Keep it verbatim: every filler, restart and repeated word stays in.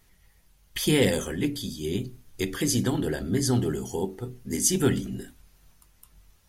Pierre Lécuyer est président de la Maison de l'Europe des Yvelines.